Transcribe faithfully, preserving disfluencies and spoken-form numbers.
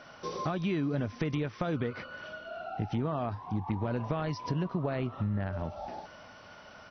Are you an ophidiophobic? If you are, you'd be well advised to look away now.